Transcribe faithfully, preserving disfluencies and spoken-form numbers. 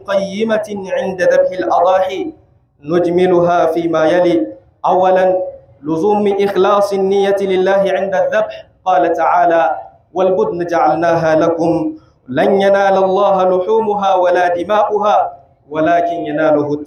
قيمة عند ذبح الأضاحي نجملها فيما يلي. أولا لزوم إخلاص النية لله عند الذبح. قال تعالى: والبدن جعلناها لكم لن ينال الله لحومها ولا دماؤها ولكن يناله